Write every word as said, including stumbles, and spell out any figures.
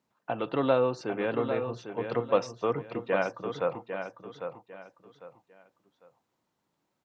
Al otro lado se ve a lo lejos otro pastor que ya ha cruzado.